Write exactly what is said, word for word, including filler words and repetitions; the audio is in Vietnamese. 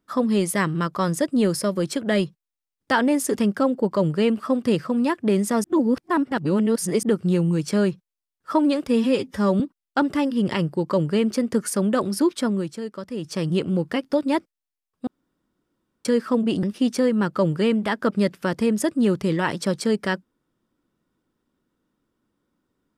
không hề giảm mà còn rất nhiều so với trước đây. Tạo nên sự thành công của cổng game không thể không nhắc đến do đủ năm đạp được nhiều người chơi. Không những thế hệ thống, âm thanh hình ảnh của cổng game chân thực sống động giúp cho người chơi có thể trải nghiệm một cách tốt nhất. Chơi không bị ngắn khi chơi mà cổng game đã cập nhật và thêm rất nhiều thể loại trò chơi cá